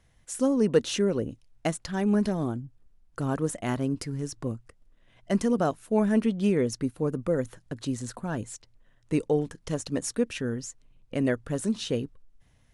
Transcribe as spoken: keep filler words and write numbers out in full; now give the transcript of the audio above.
Slowly but surely, as time went on, God was adding to his book, until about four hundred years before the birth of Jesus Christ, the Old Testament scriptures, in their present shape,